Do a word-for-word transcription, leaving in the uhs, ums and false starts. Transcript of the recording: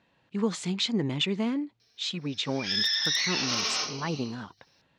You will sanction the measure, then? She rejoined, her countenance lighting up.